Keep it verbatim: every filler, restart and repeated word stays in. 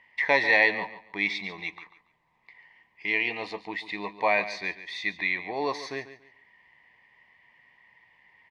«Хозяину», — пояснил Ник. Ирина запустила пальцы в седые волосы